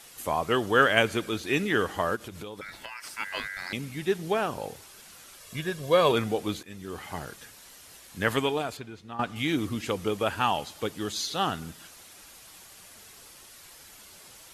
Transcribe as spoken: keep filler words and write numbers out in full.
Father, whereas it was in your heart to build a name, you did well. You did well in what was in your heart. Nevertheless, it is not you who shall build the house, but your son